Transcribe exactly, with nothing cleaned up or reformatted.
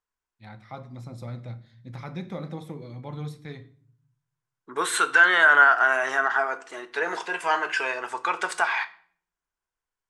يعني تحدد مثلا سؤال، انت انت حددت ولا انت بس برضه لسه ايه؟ بص صدقني انا انا يعني انا حابب يعني الطريقه مختلفه عنك شويه. انا فكرت افتح